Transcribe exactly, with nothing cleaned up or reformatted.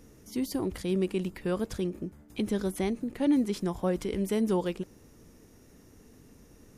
süße und cremige Liköre trinken. Interessenten können sich noch heute im Sensorik